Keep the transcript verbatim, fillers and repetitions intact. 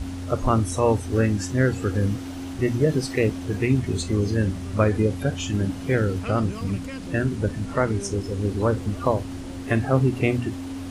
upon Saul's laying snares for him, did yet escape the dangers he was in by the affection and care of Jonathan, and the contrivances of his wife Michal, and how he came to